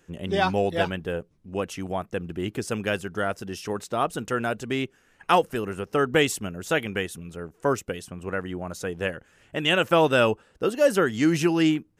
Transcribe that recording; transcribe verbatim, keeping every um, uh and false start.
and you yeah, mold yeah. them into what you want them to be, because some guys are drafted as shortstops and turn out to be outfielders or third basemen or second basemen or first basemen, whatever you want to say there. In the N F L, though, those guys are usually